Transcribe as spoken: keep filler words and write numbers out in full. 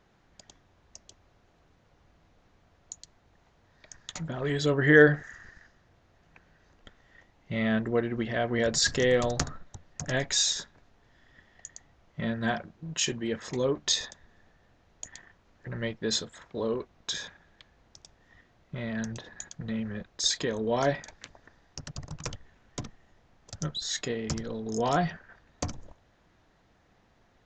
Values over here. And what did we have? We had scale x, and that should be a float. We're going to make this a float and name it scale y. Oops, scale y.